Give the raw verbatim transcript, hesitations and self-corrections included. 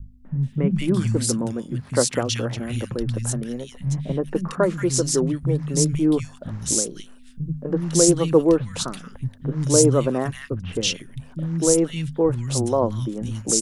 Make use of the moment you stretch out your hand to place a penny in it, and at the crisis of your weakness make you a slave. And a slave of the worst kind, the slave of an act of charity, a slave forced to love the enslaved.